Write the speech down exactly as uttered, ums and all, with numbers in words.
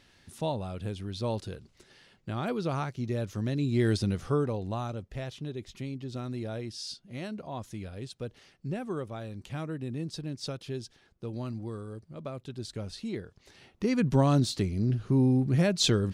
fallout has resulted. Now, I was a hockey dad for many years and have heard a lot of passionate exchanges on the ice and off the ice, but never have I encountered an incident such as the one we're about to discuss here. David Braunstein, who had served